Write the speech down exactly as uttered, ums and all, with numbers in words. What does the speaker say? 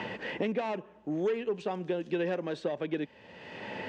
And God, oops, I'm going to get ahead of myself. I get